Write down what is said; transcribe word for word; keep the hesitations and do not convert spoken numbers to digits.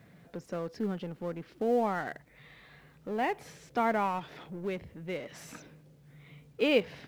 Episode two hundred forty-four. Let's start off with this. If